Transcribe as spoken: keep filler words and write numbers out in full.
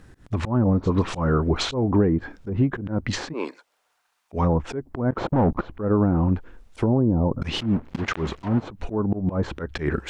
The violence of the fire was so great that he could not be seen, while a thick black smoke spread around, throwing out a heat which was unsupportable by spectators.